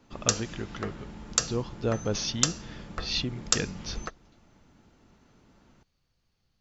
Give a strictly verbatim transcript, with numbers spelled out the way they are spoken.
avec le club d'Ordabasy Chymkent.